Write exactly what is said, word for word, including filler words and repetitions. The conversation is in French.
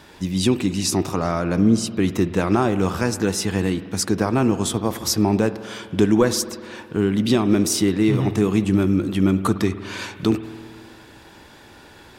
Division qui existe entre la, la municipalité de Derna et le reste de la Cyrénaïque, parce que Derna ne reçoit pas forcément d'aide de l'ouest euh, libyen, même si elle est en théorie du même, du même côté. Donc